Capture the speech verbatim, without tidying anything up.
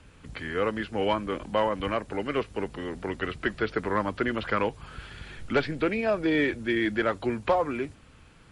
que ahora mismo va a abandonar, por lo menos por, por, por lo que respecta a este programa, Toni Mascaró, la sintonía de, de, de la culpable